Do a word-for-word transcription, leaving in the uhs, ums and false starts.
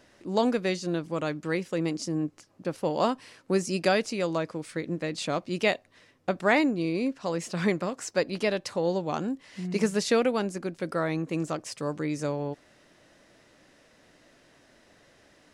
Longer version of what I briefly mentioned before was you go to your local fruit and veg shop, you get a brand new polystyrene box, but you get a taller one mm. because the shorter ones are good for growing things like strawberries or